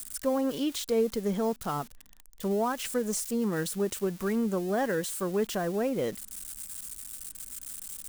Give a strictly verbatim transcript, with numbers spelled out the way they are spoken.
going each day to the hilltop to watch for the steamers which would bring the letters for which I waited.